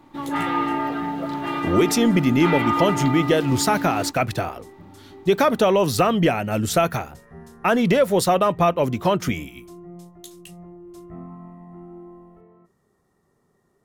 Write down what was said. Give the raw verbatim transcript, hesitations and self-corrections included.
Wetin be the name of the country we get Lusaka as capital? The capital of Zambia na Lusaka, and e dey for southern part of the country.